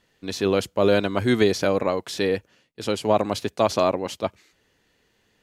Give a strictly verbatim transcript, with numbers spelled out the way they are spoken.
niin sillä olisi paljon enemmän hyviä seurauksia ja se olisi varmasti tasa-arvoista.